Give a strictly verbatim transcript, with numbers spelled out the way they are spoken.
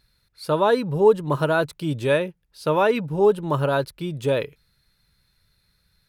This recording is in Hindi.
सवाई भोज महाराज की जय! सवाई भोज महाराज की जय!